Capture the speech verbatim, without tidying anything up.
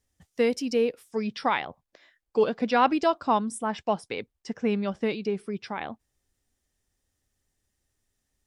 thirty-day free trial. Go to kajabi.com slash bossbabe to claim your thirty-day free trial.